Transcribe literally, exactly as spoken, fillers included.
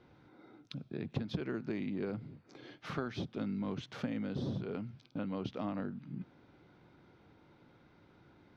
considered the uh, first and most famous uh, and most honored